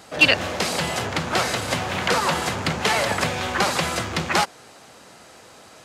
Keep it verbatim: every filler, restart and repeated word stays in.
切る。